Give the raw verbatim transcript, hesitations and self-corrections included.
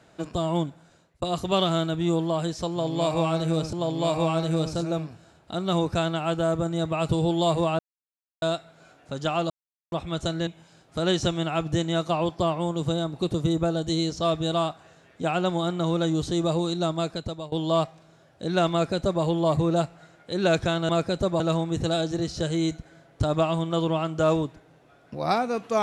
الطاعون، فأخبرها نبي الله صلى الله عليه وسلم, الله عليه وسلم أنه كان عذابا يبعثه الله عليه فجعله رحمة لنا، فليس من عبد يقع الطاعون فيمكث في بلده صابرا يعلم أنه لن يصيبه إلا ما كتبه الله إلا ما كتبه الله له إلا كان ما كتبه له مثل أجر الشهيد. تابعه النضر عن داود. وهذا الطاعون